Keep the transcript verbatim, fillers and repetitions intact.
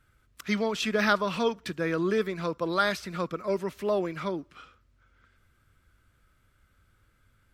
He wants you to have a hope today, a living hope, a lasting hope, an overflowing hope.